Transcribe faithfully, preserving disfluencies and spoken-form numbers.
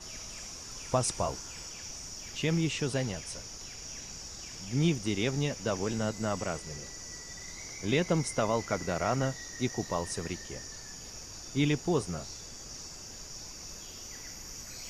Поспал. Чем еще заняться? Дни в деревне довольно однообразными. Летом вставал когда рано и купался в реке. Или поздно.